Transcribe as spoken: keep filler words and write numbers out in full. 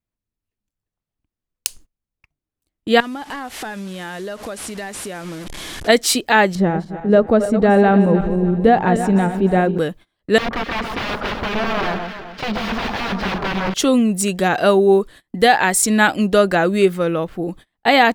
Yame afamia le kɔsiɖa sia me. Etsi adza le kɔsiɖa la me ʋu ɖe asi na afi ɖa gbe. Le tso ŋdi ga ewo de asi na ŋdɔ ga wuieve lɔƒo eya